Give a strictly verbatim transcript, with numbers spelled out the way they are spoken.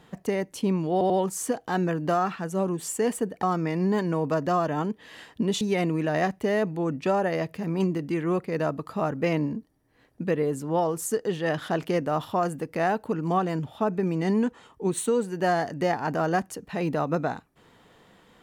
تیم والز امردا هزار و سیصد آمن نوبداران نشین ولایت بوجار یکمین دی روک دا بکار بین. بریز والز جه خلک دا خواست که کل مال خواب بمینن و سوز دا دا عدالت پیدا ببه.